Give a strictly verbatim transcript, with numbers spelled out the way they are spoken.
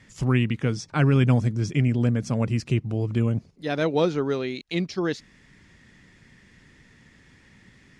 three because I really don't think there's any limits on what he's capable of doing. Yeah, that was a really interesting